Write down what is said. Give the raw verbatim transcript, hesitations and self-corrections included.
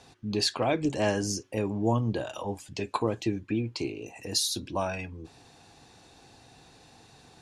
described it as "a wonder of decorative beauty, a sublime..."